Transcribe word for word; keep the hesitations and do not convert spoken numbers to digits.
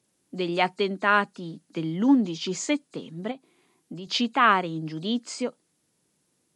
degli attentati dell'undici settembre di citare in giudizio